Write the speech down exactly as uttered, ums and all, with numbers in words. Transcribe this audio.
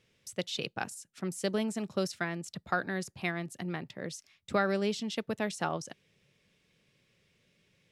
that shape us, from siblings and close friends to partners, parents, and mentors, to our relationship with ourselves.